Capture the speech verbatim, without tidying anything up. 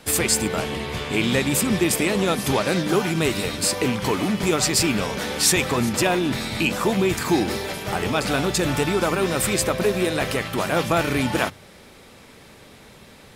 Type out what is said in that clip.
Festival. En la edición de este año actuarán Lori Meyers, El Columpio Asesino, Second Yal y Who Made Who. Además, la noche anterior habrá una fiesta previa en la que actuará Barry Brown.